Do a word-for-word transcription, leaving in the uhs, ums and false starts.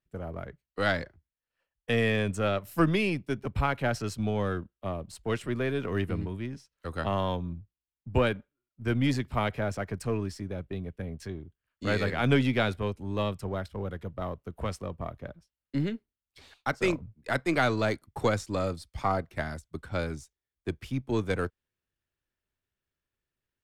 that I like. Right. And uh, for me, the, the podcast is more uh, sports related or even mm-hmm. movies. Okay. Um, but the music podcast, I could totally see that being a thing too. Right. Yeah. Like I know you guys both love to wax poetic about the Questlove podcast. Mm-hmm. I so. think I think I like Questlove's podcast because the people that are